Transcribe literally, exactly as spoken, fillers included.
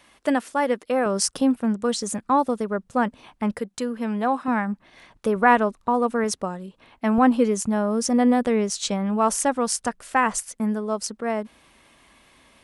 Then a flight of arrows came from the bushes, and although they were blunt and could do him no harm, they rattled all over his body, and one hit his nose and another his chin, while several stuck fast in the loaves of bread.